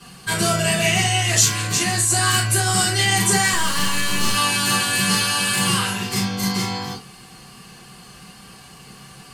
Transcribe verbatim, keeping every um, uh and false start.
Dobre vieš, že sa to nedá.